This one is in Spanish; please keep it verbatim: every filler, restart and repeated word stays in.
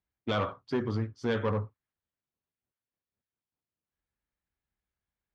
Claro, sí, pues sí, estoy de acuerdo.